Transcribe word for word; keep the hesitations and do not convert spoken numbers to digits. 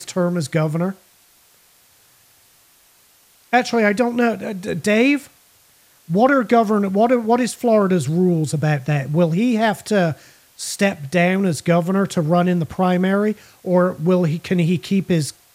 term as governor? Actually, I don't know. Uh, Dave, what are govern? What are, what is Florida's rules about that? Will he have to step down as governor to run in the primary, or will he? Can he keep his